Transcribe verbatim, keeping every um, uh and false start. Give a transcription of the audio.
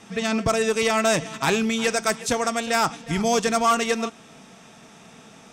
ഞാൻ പറയുകയാണ്, ആത്മീയത കച്ചവടമല്ല, വിമോചനമാണ് എന്ന്